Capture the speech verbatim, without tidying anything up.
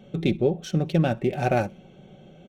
tipo sono chiamati arhat.